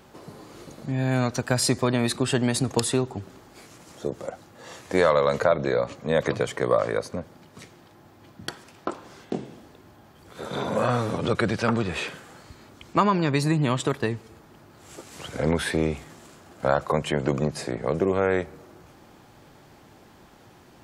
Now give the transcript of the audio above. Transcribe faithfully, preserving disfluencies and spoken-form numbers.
Nie, no tak asi pôjdem vyskúšať miestnu posílku. Super. Ty ale len kardio, nejaké ťažké váhy, jasné? No, dokedy tam budeš? Mama mňa vyzdvihne o štvrtej. Nemusí. Ja končím v Dubnici o druhej.